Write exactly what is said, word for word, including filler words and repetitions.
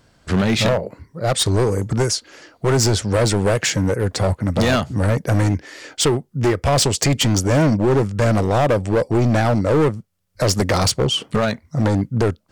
information. Oh, absolutely. But this, what is this resurrection that you're talking about? Yeah. Right? I mean, so the apostles' teachings then would have been a lot of what we now know of as the Gospels. Right. I mean, they're